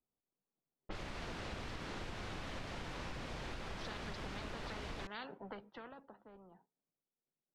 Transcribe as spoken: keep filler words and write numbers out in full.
Usa el vestimenta tradicional de chola paceña.